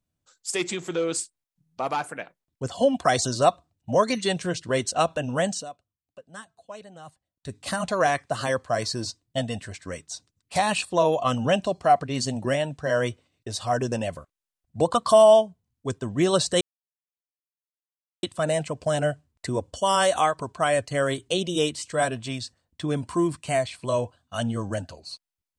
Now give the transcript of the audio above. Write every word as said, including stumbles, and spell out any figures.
Stay tuned for those. Bye-bye for now. With home prices up, mortgage interest rates up, and rents up, but not quite enough to counteract the higher prices and interest rates. Cash flow on rental properties in Grand Prairie is harder than ever. Book a call with the Real Estate Financial Planner to apply our proprietary eighty-eight strategies to improve cash flow on your rentals.